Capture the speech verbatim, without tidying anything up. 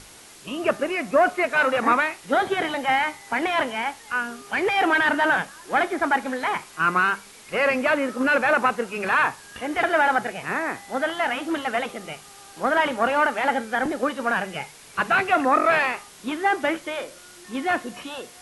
நீங்க பெரிய ஜோசியக்காருடைய மகன். ஜோசியர் இல்லங்க, பண்ணையாருங்க. பண்ணையார் மனா இருந்தாலும் உழைச்சு சம்பாதிக்கும்ல. ஆமா. வேற எங்கயாவது இதுக்கு முன்னால வேலை பார்த்திருக்கீங்களா? ரெண்டு இடத்துல வேலை பார்த்திருக்கேன். முதல்ல ரைஸ் மில்ல வேலை செஞ்சேன். முதலாளி முறையோட வேலை கத்து தரம்னு குளிச்சு போனாருங்க. அதாங்க முறை. இதுதான் பெல்ட், இதுதான் சுச்சி,